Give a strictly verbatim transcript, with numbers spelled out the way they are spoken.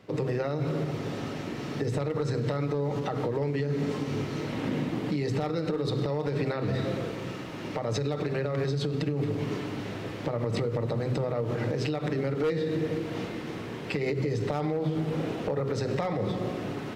oportunidad de estar representando a Colombia y estar dentro de los octavos de final. Para ser la primera vez es un triunfo para nuestro departamento de Arauca. Es la primera vez que estamos o representamos